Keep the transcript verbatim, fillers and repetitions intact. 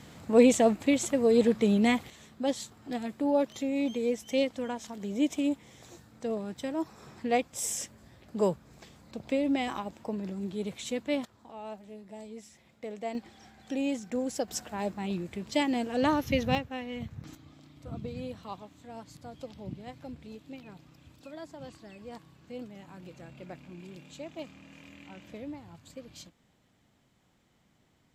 वही सब फिर से वही रूटीन है। बस टू और थ्री डेज़ थे, थोड़ा सा बिज़ी थी, तो चलो लेट्स गो। तो फिर मैं आपको मिलूँगी रिक्शे पे। और guys till then please do subscribe my YouTube channel. अल्लाह हाफिज़, बाय बाय। तो अभी हाफ रास्ता तो हो गया है कंप्लीट मेरा, थोड़ा सा बस रह गया, फिर मैं आगे जाके बैठूँगी रिक्शे पे और फिर मैं आपसे रिक्शे